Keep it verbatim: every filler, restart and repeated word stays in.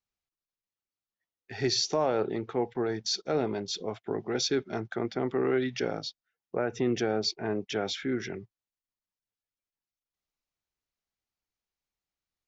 His style incorporates elements of progressive and contemporary jazz, Latin jazz, and jazz fusion.